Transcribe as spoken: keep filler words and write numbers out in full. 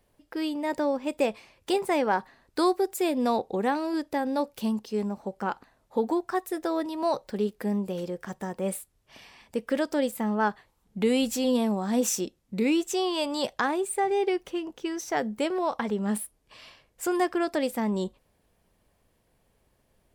育員などを経て、現在は動物園のオランウータンの研究のほか、保護活動にも取り組んでいる方です。で、黒鳥さんは類人猿を愛し、類人猿に愛される研究者でもあります。そんな黒鳥さんに